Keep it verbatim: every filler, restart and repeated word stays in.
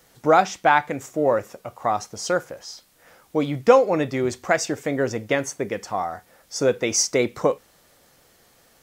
Brush back and forth across the surface. What you don't want to do is press your fingers against the guitar so that they stay put.